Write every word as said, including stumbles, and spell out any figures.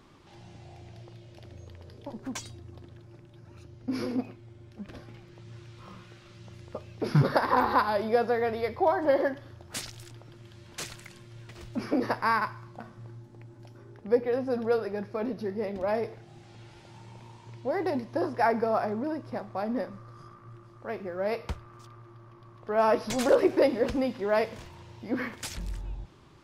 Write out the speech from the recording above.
You guys are gonna get cornered. Victor, this is really good footage you're getting, right? Where did this guy go? I really can't find him. Right here, right? Bruh, you really think you're sneaky, right? You